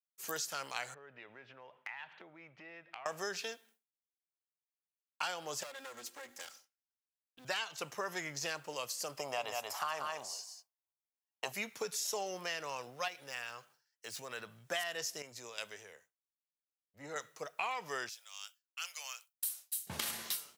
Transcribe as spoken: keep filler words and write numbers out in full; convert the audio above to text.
First time I heard the original after we did our version, I almost had a nervous breakdown. That's a perfect example of something that, that is timeless. timeless. If you put Soul Man on right now, it's one of the baddest things you'll ever hear. If you heard, put our version on, I'm going,